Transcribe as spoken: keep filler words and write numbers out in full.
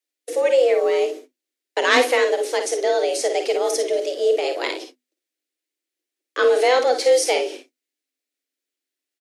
forty-year way, but I found the flexibility so they could also do it the eBay way. I'm available Tuesday.